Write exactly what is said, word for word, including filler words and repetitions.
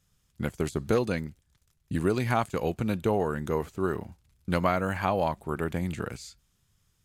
And if there's a building, you really have to open a door and go through, no matter how awkward or dangerous.